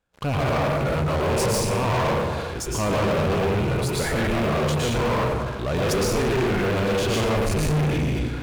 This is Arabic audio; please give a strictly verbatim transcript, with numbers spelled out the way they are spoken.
قال أنا الصعب قال له مستحيل مجتمع لا يستطيع أن يشرب فيه